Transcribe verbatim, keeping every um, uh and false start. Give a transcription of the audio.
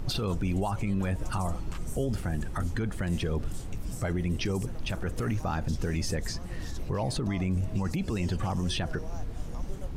So we'll be walking with our old friend, our good friend Job, by reading Job chapter thirty-five and thirty-six. We're also reading more deeply into Proverbs chapter